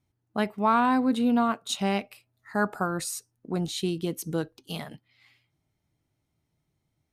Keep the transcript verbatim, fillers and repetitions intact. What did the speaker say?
Like, why would you not check her purse when she gets booked in?